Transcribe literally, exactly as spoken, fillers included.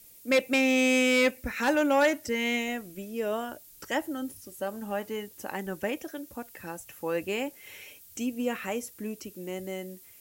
Mep, mep. Hallo Leute, wir treffen uns zusammen heute zu einer weiteren Podcast-Folge, die wir heißblütig nennen